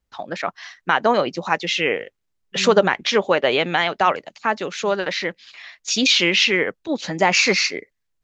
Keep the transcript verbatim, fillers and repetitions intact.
同的时候，马东有一句话就是说的蛮智慧的，也蛮有道理的。他就说的是，其实是不存在事实，